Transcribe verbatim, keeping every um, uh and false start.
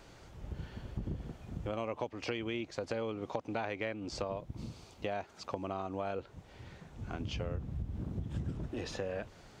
You have another couple, three weeks, I'd say we'll be cutting that again. So yeah, it's coming on well, and sure, it's uh,